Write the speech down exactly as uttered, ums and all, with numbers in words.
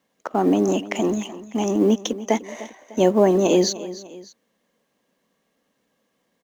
ko wamenyekanye nka Nikita yabonye izuba